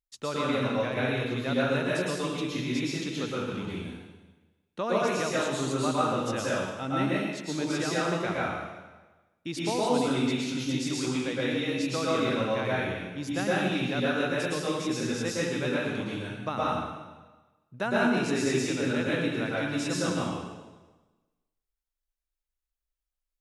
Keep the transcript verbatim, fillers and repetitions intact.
Storia на България до хиляда деветстотин четиридесет и четвърта година. Той е изцяло с образователна цел, а не с комерциална такава. Използваните източници са Уикипедия и История на България, издание хиляда деветстотин седемдесет и девета година, БАН. Данни за езика на древните тракти не са много.